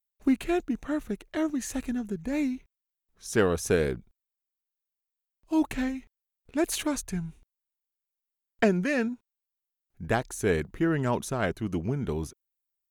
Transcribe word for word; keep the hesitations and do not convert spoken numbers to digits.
"We can't be perfect every second of the day," Sarah said. "Okay, let's trust him." And then, Dak said, peering outside through the windows